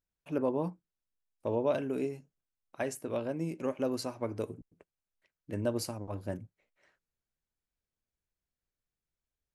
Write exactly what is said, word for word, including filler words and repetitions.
راح لباباه. فبابا قال له ايه؟ عايز تبقى غني روح لابو صاحبك ده قول له، لان ابو صاحبك غني.